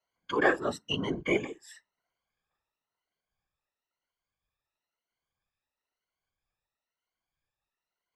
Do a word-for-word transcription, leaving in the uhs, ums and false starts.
Duraznos y nenteles.